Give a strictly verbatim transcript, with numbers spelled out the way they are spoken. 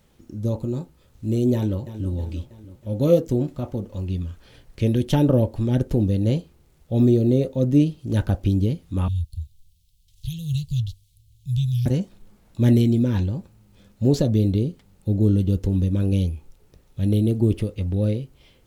dhokno ne nyalo luwogi. Ogoyo thum kapod ongima. Kendo chandruok mar thumbe ne omiyo ne odhi nyaka pinje maoko. Kaluwore kod mbimare maneni malo, Musa bende ogolo jothumbe mang'eny manene gocho e bwoye